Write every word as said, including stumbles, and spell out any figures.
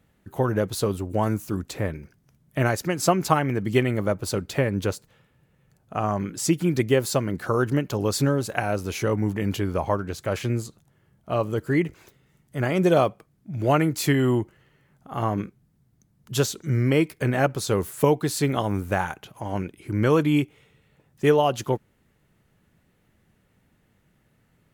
recorded episodes one through ten. And I spent some time in the beginning of episode ten just um, seeking to give some encouragement to listeners as the show moved into the harder discussions of the creed. And I ended up wanting to um, just make an episode focusing on that, on humility, theological